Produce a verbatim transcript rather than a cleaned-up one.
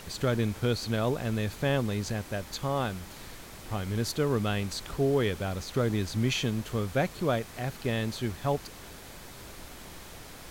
Australian personnel and their families at that time. The Prime Minister remains coy about Australia's mission to evacuate Afghans who helped